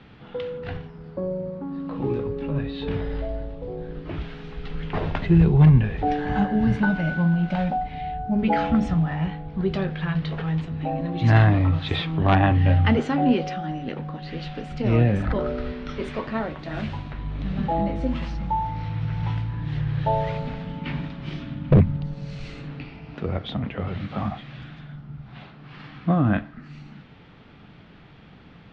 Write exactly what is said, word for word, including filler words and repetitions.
Cool little place. See a little window. I always love it when we don't, when we come somewhere and we don't plan to find something and then we just no, come across just somewhere. Random. And it's only a tiny little cottage, but still, yeah. it's got it's got character and, uh, and it's interesting. Thought that was someone driving past. Right.